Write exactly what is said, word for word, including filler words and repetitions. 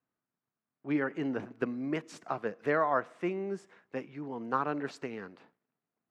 We are in the, the midst of it. There are things that you will not understand.